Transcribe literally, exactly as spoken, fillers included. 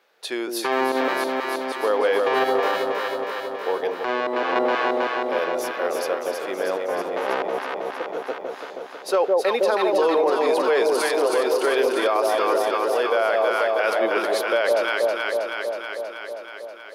tooth, square wave, organ, and apparently something female. So anytime we load one of these waves, it's going to load straight into the oscillator, lay back as we would expect.